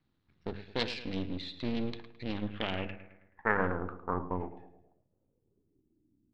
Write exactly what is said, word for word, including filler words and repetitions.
The fish may be steamed, pan-fried, broiled, or both.